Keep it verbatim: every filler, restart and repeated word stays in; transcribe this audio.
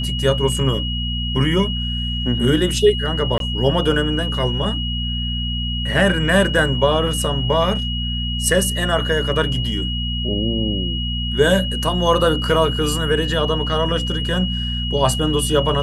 antik tiyatrosunu kuruyor. Hı hı. Öyle bir şey ki kanka, bak Roma döneminden kalma. Her nereden bağırırsan bağır, ses en arkaya kadar gidiyor. Oo. Ve tam o arada bir kral kızını vereceği adamı kararlaştırırken bu Aspendos'u yapan